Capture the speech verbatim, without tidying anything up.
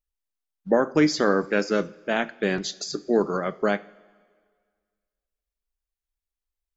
Barclay served as a backbench supporter of Brexit.